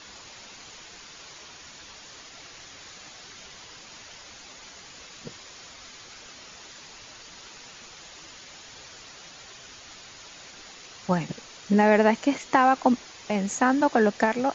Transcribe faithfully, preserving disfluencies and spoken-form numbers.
Bueno, la verdad es que estaba com- pensando colocarlo